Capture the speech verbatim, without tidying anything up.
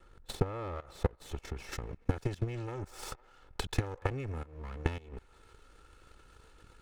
Sir, said Sir Tristram, that is me loath, to tell any man my name.